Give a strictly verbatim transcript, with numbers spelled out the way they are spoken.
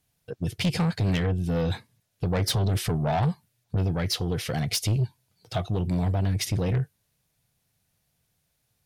with Peacock, and they're the, the rights holder for Raw. They're the rights holder for N X T. We'll talk a little bit more about N X T later.